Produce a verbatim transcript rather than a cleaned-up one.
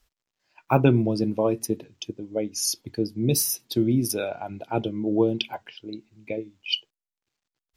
Adam was invited to the race because Miss Teresa and Adam weren't actually engaged.